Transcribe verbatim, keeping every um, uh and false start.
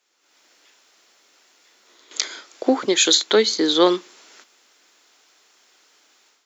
кухня шестой сезон